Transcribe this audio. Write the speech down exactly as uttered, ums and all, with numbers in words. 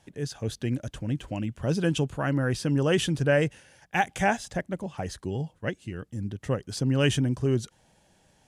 is hosting a twenty twenty presidential primary simulation today at Cass Technical High School right here in Detroit. The simulation includes